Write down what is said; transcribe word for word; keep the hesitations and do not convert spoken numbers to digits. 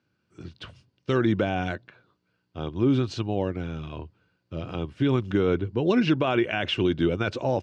thirty back. I'm losing some more now. Uh, I'm feeling good. But what does your body actually do? And that's all